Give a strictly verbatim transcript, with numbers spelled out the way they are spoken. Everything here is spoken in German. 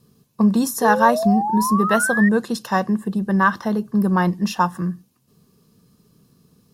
Um dies zu erreichen, müssen wir bessere Möglichkeiten für die benachteiligten Gemeinden schaffen.